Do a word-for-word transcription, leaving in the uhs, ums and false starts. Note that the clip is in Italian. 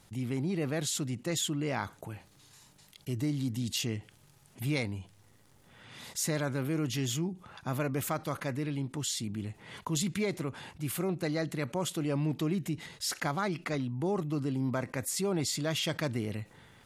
di venire verso di te sulle acque. Ed egli dice: vieni. Se era davvero Gesù, avrebbe fatto accadere l'impossibile. Così Pietro, di fronte agli altri apostoli ammutoliti, scavalca il bordo dell'imbarcazione e si lascia cadere.